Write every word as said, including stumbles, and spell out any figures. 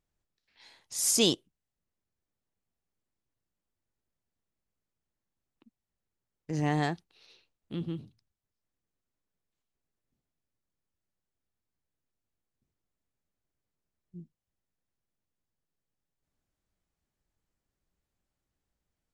Sì, eh, mhm.